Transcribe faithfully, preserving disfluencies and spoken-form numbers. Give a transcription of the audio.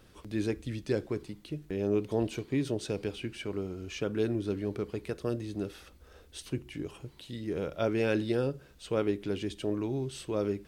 des activités aquatiques. Et à notre grande surprise, on s'est aperçu que sur le Chablais, nous avions à peu près quatre-vingt-dix-neuf structures qui euh, avaient un lien soit avec la gestion de l'eau, soit avec